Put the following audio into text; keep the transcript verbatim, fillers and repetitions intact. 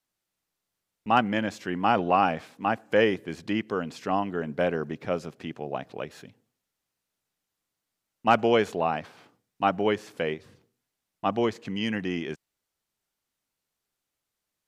My ministry, my life, my faith is deeper and stronger and better because of people like Lacey. My boy's life, my boy's faith, my boy's community is